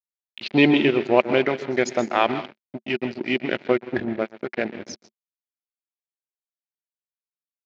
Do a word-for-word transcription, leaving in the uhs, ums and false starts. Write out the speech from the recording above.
Ich nehme Ihre Wortmeldung von gestern Abend und Ihren soeben erfolgten Hinweis zur Kenntnis.